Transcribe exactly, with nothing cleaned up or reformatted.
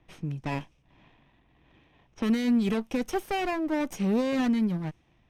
같습니다. 저는 이렇게 첫사랑과 재회하는 영화